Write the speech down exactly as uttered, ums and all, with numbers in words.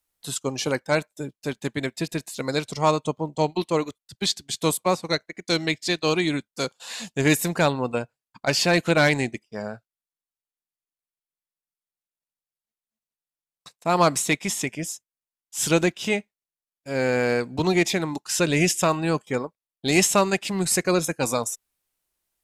düz konuşarak ter ter ter- tepinip tir tir titremeleri Turhal'la topun tombul torgu tıpış tıpış tosbağ sokaktaki dönmekçiye doğru yürüttü. Nefesim kalmadı. Aşağı yukarı aynıydık ya. Tamam abi, sekiz sekiz. Sıradaki eee, bunu geçelim. Bu kısa Lehistanlı'yı okuyalım. Lehistan'da kim yüksek alırsa kazansın.